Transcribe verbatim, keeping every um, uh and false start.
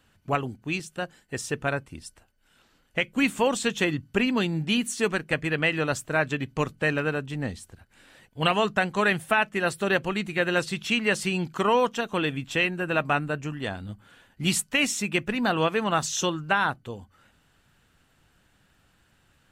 qualunquista e separatista. E qui forse c'è il primo indizio per capire meglio la strage di Portella della Ginestra. Una volta ancora, infatti, la storia politica della Sicilia si incrocia con le vicende della banda Giuliano. Gli stessi che prima lo avevano assoldato